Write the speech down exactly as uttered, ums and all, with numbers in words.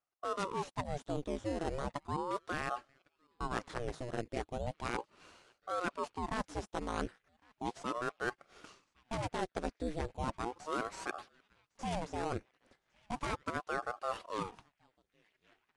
Onnettomuus tuntuu suuremmalta kuin mitään. Ovathan ne suurempia kuin mitään. Niillä pystyy ratsastamaan. Miksi mopo? Ja ne täyttävät tyhjän kuopan sielussani. Siinä se on. Ne täyttävät joka tyhjän.